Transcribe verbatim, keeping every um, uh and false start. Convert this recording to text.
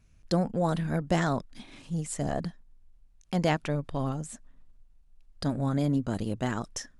"Don't want her about," he said, and after a pause, "Don't want anybody about."